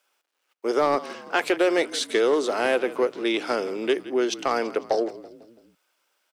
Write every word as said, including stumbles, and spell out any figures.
With our academic skills adequately honed, it was time to bolt